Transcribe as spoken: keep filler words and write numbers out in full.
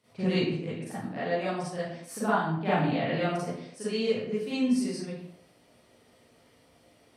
till exempel. Eller jag måste svanka mer. Eller jag måste, så det, det finns ju så mycket